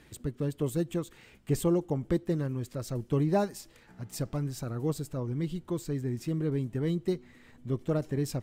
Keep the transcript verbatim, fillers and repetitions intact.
respecto a estos hechos que solo competen a nuestras autoridades. Atizapán de Zaragoza, Estado de México, seis de diciembre de veinte veinte, doctora Teresa